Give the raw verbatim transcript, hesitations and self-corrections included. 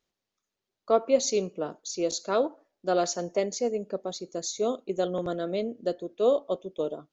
Còpia simple, si escau, de la sentència d'incapacitació i del nomenament de tutor o tutora.